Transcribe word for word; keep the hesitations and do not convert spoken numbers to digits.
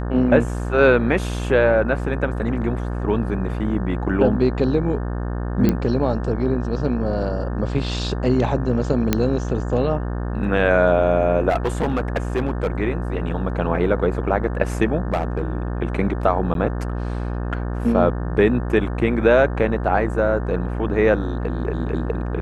امم. بس مش نفس اللي انت مستنيه من جيم اوف ثرونز، ان في بي طب كلهم. بيتكلموا مم. بيتكلموا عن تارجيريانز مثلا، ما ما فيش اي حد مثلا من لانستر طالع؟ آه لا، بص، هم اتقسموا التارجيريانز، يعني هم كانوا عيله كويسه وكل حاجه، اتقسموا بعد ال- الكينج بتاعهم ما مات. امم. فبنت الكينج ده كانت عايزه، المفروض هي ال ال ال ال